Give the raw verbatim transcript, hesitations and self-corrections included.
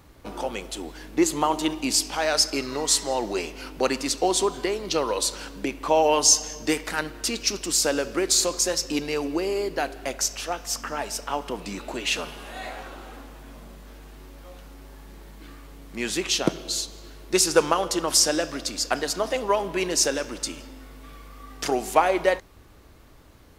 coming to. This mountain inspires in no small way, but it is also dangerous because they can teach you to celebrate success in a way that extracts Christ out of the equation. Musicians, this is the mountain of celebrities, and there's nothing wrong being a celebrity, provided